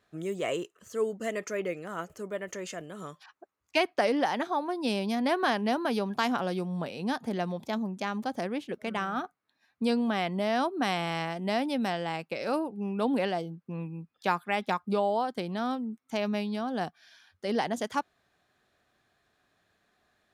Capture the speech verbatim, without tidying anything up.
Như vậy through penetrating á hả? Through penetration đó hả? Cái tỷ lệ nó không có nhiều nha. Nếu mà nếu mà dùng tay hoặc là dùng miệng á thì là một trăm phần trăm có thể reach được cái đó. Nhưng mà nếu mà nếu như mà là kiểu đúng nghĩa là chọt ra chọt vô á thì nó theo Mel nhớ là tỷ lệ nó sẽ thấp.